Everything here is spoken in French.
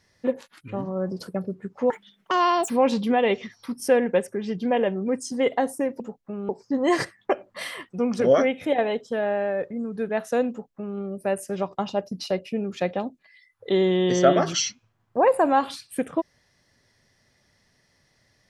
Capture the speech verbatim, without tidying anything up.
genre mmh. euh, des trucs un peu plus courts. Euh, souvent, j'ai du mal à écrire toute seule parce que j'ai du mal à me motiver assez pour qu'on finisse. Donc, je ouais. coécris avec euh, une ou deux personnes pour qu'on fasse genre un chapitre chacune ou chacun. Et, Et ça marche ? Ouais, ça marche. C'est trop.